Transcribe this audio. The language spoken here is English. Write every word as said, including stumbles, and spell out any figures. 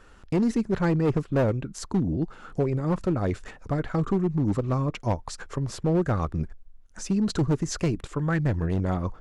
Anything that I may have learned at school or in after life about how to remove a large ox from a small garden seems to have escaped from my memory now.